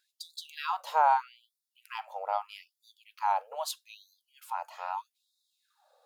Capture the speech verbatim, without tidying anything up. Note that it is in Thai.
จริงๆแล้วทางโรงแรมของเราเนี่ยมีบริการนวดสปาฝ่าเท้า